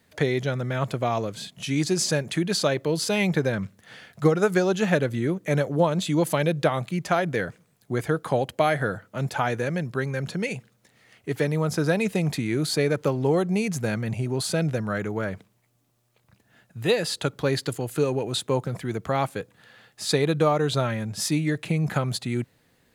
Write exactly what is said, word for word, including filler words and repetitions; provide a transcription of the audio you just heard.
Page on the Mount of Olives, Jesus sent two disciples, saying to them, "Go to the village ahead of you, and at once you will find a donkey tied there, with her colt by her. Untie them and bring them to me. If anyone says anything to you, say that the Lord needs them, and he will send them right away." This took place to fulfill what was spoken through the prophet. "Say to daughter Zion, see your king comes to you,